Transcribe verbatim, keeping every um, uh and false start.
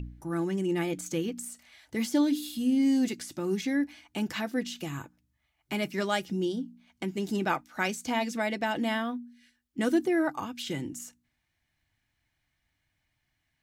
growing in the United States, there's still a huge exposure and coverage gap. And if you're like me and thinking about price tags right about now, know that there are options.